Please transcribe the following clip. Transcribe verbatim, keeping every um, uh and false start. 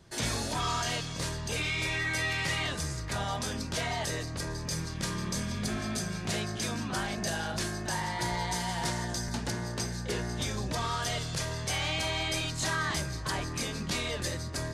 You want it, here it is, come and get it. Make your mind up fast. If you want it anytime, I can give it.